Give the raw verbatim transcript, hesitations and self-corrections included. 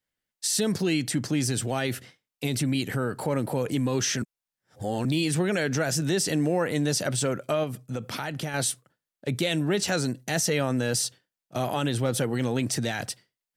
simply to please his wife and to meet her quote unquote emotional needs. We're going to address this and more in this episode of the podcast. Again, Rich has an essay on this uh, on his website. We're going to link to that